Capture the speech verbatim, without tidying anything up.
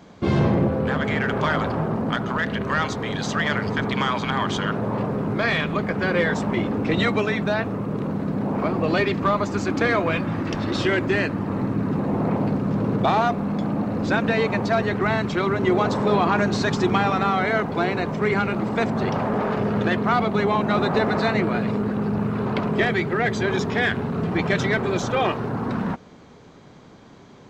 Navigator to pilot. Our corrected ground speed is three hundred fifty miles an hour, sir. Man, look at that airspeed. Can you believe that? Well, the lady promised us a tailwind. She sure did. Bob, someday you can tell your grandchildren you once flew a one hundred sixty mile an hour airplane at three hundred fifty. They probably won't know the difference anyway. Can't be correct, sir. Just can't. We'll be catching up to the storm.